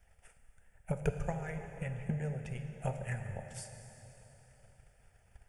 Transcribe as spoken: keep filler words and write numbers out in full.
of the pride and humility of animals.